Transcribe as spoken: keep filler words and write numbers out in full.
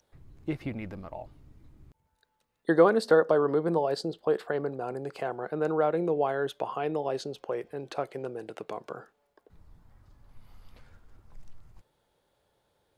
if you need them at all. You're going to start by removing the license plate frame and mounting the camera, and then routing the wires behind the license plate and tucking them into the bumper.